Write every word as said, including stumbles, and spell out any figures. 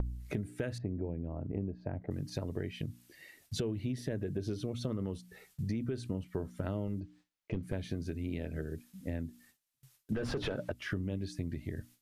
confessing going on in the sacrament celebration. So he said that this is some of the most deepest, most profound confessions that he had heard. And that's such a, a tremendous thing to hear.